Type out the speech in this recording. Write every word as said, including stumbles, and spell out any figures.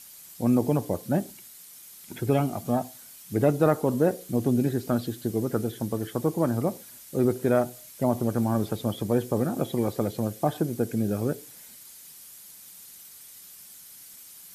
অন্য কোনো পথ নেই। সুতরাং আপনারা বিদাত যারা করবে, নতুন জিনিস ইসলামের সৃষ্টি করবে, তাদের সম্পর্কে সতর্কবাণী হলো ওই ব্যক্তিরা কিয়ামতের মাঠে মহানবী সাল্লাল্লাহু আলাইহি ওয়াসাল্লামের সুপারিশ পাবে না। রাসূলুল্লাহ সাল্লাল্লাহু আলাইহি ওয়াসাল্লামের পাশে তাদেরকে নিয়ে যাওয়া হবে।